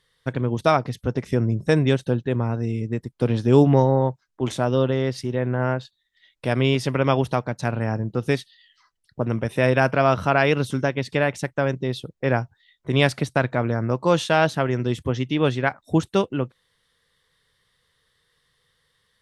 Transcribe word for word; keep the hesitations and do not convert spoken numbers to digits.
sea, que me gustaba, que es protección de incendios, todo el tema de detectores de humo, pulsadores, sirenas, que a mí siempre me ha gustado cacharrear. Entonces, cuando empecé a ir a trabajar ahí, resulta que es que era exactamente eso. Era, tenías que estar cableando cosas, abriendo dispositivos y era justo lo que